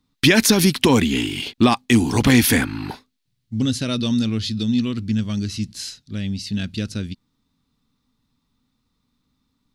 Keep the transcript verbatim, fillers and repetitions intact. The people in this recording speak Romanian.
Piața Victoriei la Europa F M. Bună seara, doamnelor și domnilor, bine v-am găsit la emisiunea Piața Victoriei.